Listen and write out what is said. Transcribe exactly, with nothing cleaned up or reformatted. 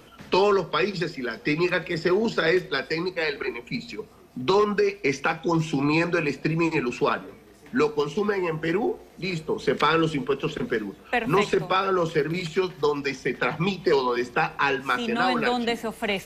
todos los países, y la técnica que se usa es la técnica del beneficio. ¿Dónde está consumiendo el streaming el usuario? Lo consumen en Perú, listo, se pagan los impuestos en Perú. Perfecto. No se pagan los servicios donde se transmite o donde está almacenado. Sino en donde se ofrece.